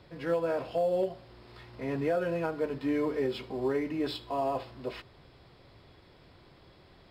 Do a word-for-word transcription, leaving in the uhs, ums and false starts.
Drill that hole, and the other thing I'm going to do is radius off the